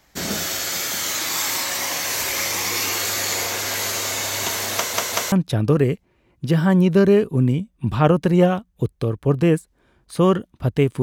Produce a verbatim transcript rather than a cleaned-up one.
ᱪᱟᱸᱫᱳ ᱨᱮ ᱡᱟᱦᱟᱸ ᱧᱤᱫᱟᱹ ᱨᱮ ᱩᱱᱤ ᱵᱷᱟᱨᱚᱛ ᱨᱮᱭᱟᱜ ᱩᱛᱛᱚᱨ ᱯᱨᱚᱫᱮᱥ ᱥᱳᱨ ᱯᱷᱚᱛᱮᱯᱩᱨ